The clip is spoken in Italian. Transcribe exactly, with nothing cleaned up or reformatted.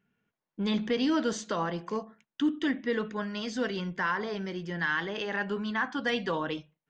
Nel periodo storico, tutto il Peloponneso orientale e meridionale era dominato dai Dori.